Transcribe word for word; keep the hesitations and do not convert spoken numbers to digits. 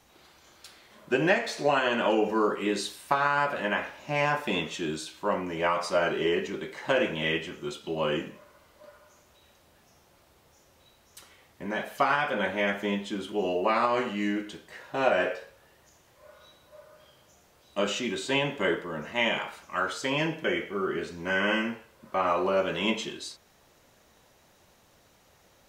The next line over is five and a half inches from the outside edge, or the cutting edge of this blade. And that five and a half inches will allow you to cut a sheet of sandpaper in half. Our sandpaper is nine by eleven inches.